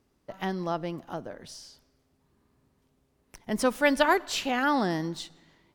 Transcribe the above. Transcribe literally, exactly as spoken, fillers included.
and loving others. And so, friends, our challenge